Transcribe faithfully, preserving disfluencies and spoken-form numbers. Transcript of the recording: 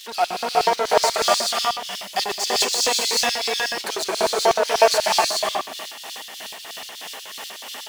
it's interesting because